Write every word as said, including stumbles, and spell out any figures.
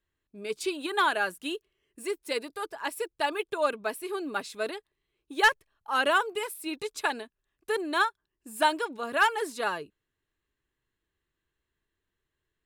مےٚ چھےٚ یہ ناراضگی ز ژےٚ دِیُتھ اسہ تمہ ٹور بسہِ ہُنٛد مشورٕ یتھ آرام دہ سیٹہٕ چھنہٕ تہٕ نہ زنگہٕ وہراونس جاے۔